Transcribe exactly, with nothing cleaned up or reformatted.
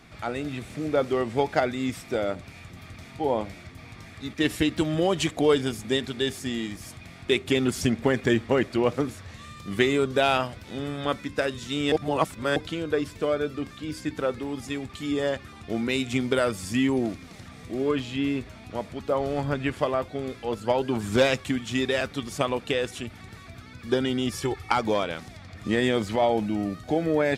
além de fundador, vocalista, pô, e ter feito um monte de coisas dentro desses pequenos cinquenta e oito anos, veio dar uma pitadinha, um pouquinho da história do que se traduz e o que é o Made in Brasil. Hoje, uma puta honra de falar com Oswaldo Vecchio, direto do Salocast, dando início agora. E aí, Oswaldo, como é